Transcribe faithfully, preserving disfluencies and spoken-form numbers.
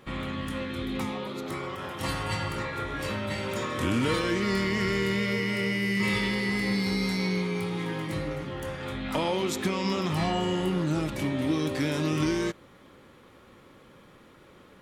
Always coming home after work and